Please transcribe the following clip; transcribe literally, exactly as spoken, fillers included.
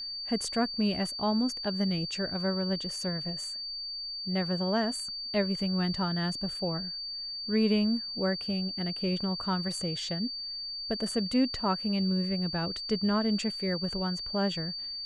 had struck me as almost of the nature of a religious service. Nevertheless, everything went on as before, reading, working, and occasional conversation, but the subdued talking and moving about did not interfere with one's pleasure,